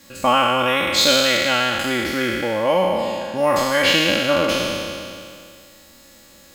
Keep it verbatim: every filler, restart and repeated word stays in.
five, eight, seven, eight, nine, three, three, four, oh, more information.